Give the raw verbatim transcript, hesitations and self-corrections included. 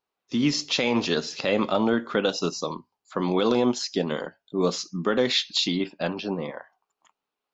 These changes came under criticism from William Skinner, who was British chief engineer.